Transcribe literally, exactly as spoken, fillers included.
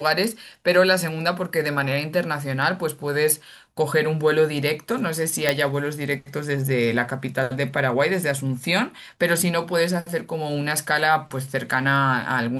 lugares, pero la segunda porque de manera internacional pues puedes coger un vuelo directo. No sé si haya vuelos directos desde la capital de Paraguay, desde Asunción, pero si no puedes hacer como una escala pues cercana a algún